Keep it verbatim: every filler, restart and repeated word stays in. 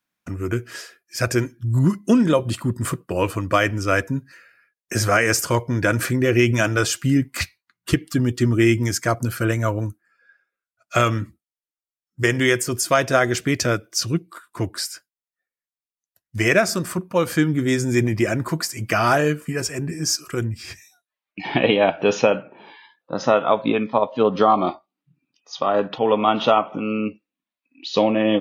würde. Es hatte einen gu- unglaublich guten Football von beiden Seiten. Es war erst trocken, dann fing der Regen an, das Spiel k- kippte mit dem Regen, es gab eine Verlängerung. Ähm, wenn du jetzt so zwei Tage später zurückguckst, wäre das so ein Footballfilm gewesen, den du dir anguckst, egal wie das Ende ist oder nicht? Ja, das hat, das hat auf jeden Fall viel Drama. Zwei tolle Mannschaften, so eine